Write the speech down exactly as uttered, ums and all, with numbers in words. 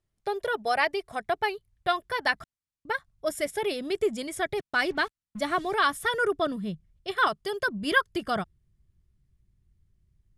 ସ୍ୱତନ୍ତ୍ର ବରାଦୀ ଖଟ ପାଇଁ ଟଙ୍କା ଦାଖଲ କରିବା ଓ ଶେଷରେ ଏମିତି ଜିନିଷଟେ ପାଇବା ଯାହା ମୋର ଆଶାନୁରୂପ ନୁହେଁ, ଏହା ଅତ୍ୟନ୍ତ ବିରକ୍ତିକର।